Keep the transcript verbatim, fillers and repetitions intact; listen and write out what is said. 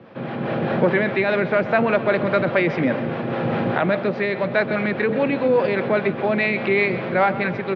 Posteriormente llegando personal SAMU, las cuales contratan el fallecimiento. Al momento se contacta con el Ministerio Público, el cual dispone que trabaje en el sitio